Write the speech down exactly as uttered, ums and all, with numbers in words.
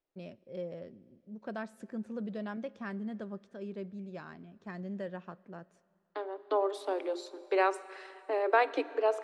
Hani, eee, bu kadar sıkıntılı bir dönemde kendine de vakit ayırabil yani. Kendini de rahatlat. Evet, doğru söylüyorsun. Biraz, eee, belki biraz